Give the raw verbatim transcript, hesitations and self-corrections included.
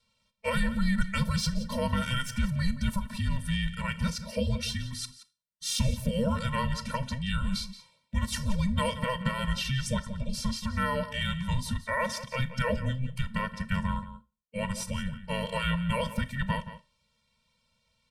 I read every single comment and it's giving me a different P O V, and I guess college seems so far and I was counting years, but it's really not that bad, and she's like a little sister now, and those who asked, I doubt we will get back together, honestly. Uh, I am not thinking about